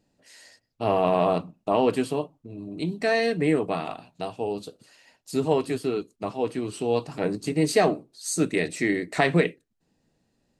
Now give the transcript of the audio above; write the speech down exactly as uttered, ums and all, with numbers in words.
啊、然后我就说，嗯，应该没有吧。然后这之后就是，然后就说他可能今天下午四点去开会。